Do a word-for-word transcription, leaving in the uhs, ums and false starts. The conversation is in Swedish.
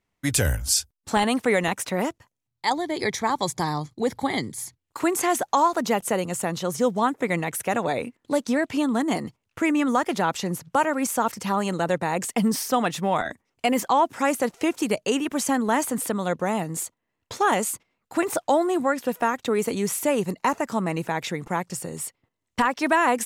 returns. Planning for your next trip? Elevate your travel style with Quince. Quince has all the jet-setting essentials you'll want for your next getaway, like European linen, premium luggage options, buttery soft Italian leather bags, and so much more. And is all priced at fifty to eighty percent less than similar brands. Plus, Quince only works with factories that use safe and ethical manufacturing practices. Pack your bags